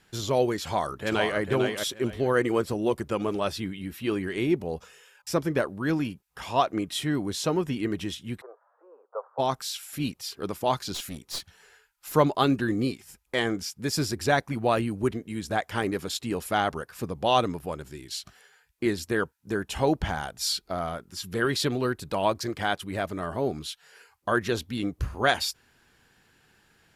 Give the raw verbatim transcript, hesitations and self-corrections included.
This is always hard, and I, I don't and I, I, implore anyone to look at them unless you, you feel you're able. Something that really caught me, too, was some of the images. You can see the fox feet, or the fox's feet, from underneath. And this is exactly why you wouldn't use that kind of a steel fabric for the bottom of one of these, is their, their toe pads. Uh, it's very similar to dogs and cats we have in our homes, are just being pressed